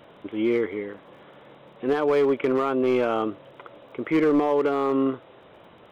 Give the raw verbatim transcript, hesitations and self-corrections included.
the year here. And that way we can run the um, computer modem,